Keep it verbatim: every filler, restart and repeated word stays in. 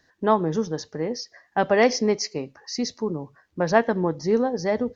Nou mesos després, apareix Netscape sis punt u, basat en Mozilla zero.